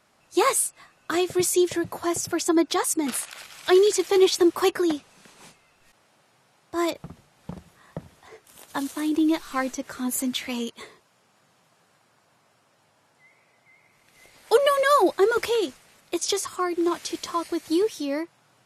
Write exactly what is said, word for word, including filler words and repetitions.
Yes, I've received requests for some adjustments. I need to finish them quickly. But I'm finding it hard to concentrate. Oh, no, no, I'm okay. It's just hard not to talk with you here.